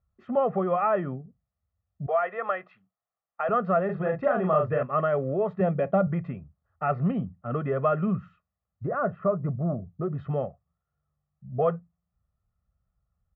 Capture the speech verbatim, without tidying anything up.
Small for your eye, but I dey mighty. I don challenge plenty animals them and I watch them better beating. As me, I no dey ever lose. The ant shock the bull, no be small. But